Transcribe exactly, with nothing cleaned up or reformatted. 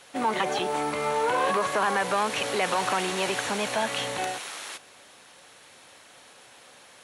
gratuite. Boursorama Banque, la banque en ligne avec son époque.